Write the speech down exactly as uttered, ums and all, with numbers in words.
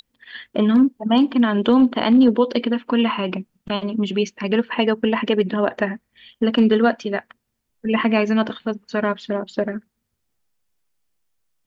انهم كمان كان عندهم تأني وبطء كده في كل حاجة، يعني مش بيستعجلوا في حاجة وكل حاجة بيدوها وقتها. لكن دلوقتي لا، كل حاجة عايزينها تخلص بسرعة بسرعة بسرعة.